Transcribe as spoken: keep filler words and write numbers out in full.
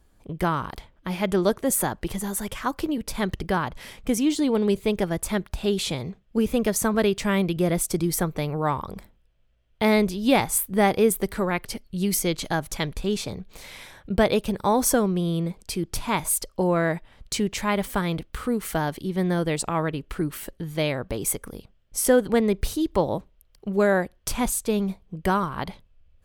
God. I had to look this up because I was like, how can you tempt God? Because usually when we think of a temptation, we think of somebody trying to get us to do something wrong. And yes, that is the correct usage of temptation. But it can also mean to test or to try to find proof of, even though there's already proof there, basically. So when the people were testing God,